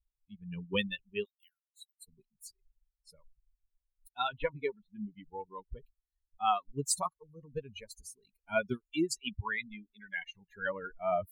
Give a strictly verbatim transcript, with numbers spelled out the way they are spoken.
even know when that will air. So wait and see. So, uh, jumping over to the movie world real quick, uh, let's talk a little bit of Justice League. Uh, there is a brand new international trailer uh,